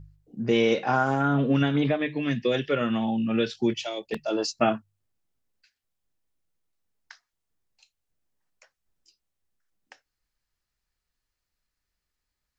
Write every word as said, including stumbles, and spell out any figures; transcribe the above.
De, ah, una amiga me comentó él, pero no, no lo he escuchado. ¿Qué tal está?